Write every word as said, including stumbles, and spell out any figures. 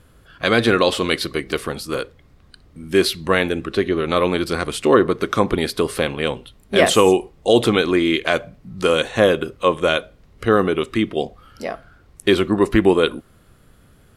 I imagine it also makes a big difference that this brand in particular, not only does it have a story, but the company is still family owned. And yes. so ultimately at the head of that pyramid of people yeah. is a group of people that